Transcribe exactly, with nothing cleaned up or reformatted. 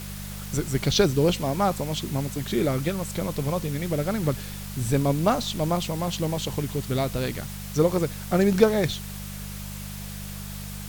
זה, זה קשה, זה דורש מאמץ, ממש מאמץ רגשי, לארגן מסקנות, תובנות, עניינים, בלגנים, אבל זה ממש, ממש, ממש לא מה שיכול לקרות בלעת הרגע. זה לא כזה, אני מתגרש.